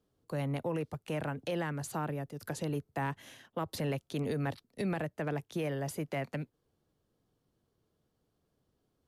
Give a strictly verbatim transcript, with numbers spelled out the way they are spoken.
ne Olipa kerran elämäsarjat, jotka selittää lapsellekin ymmär- ymmärrettävällä kielellä sitä, että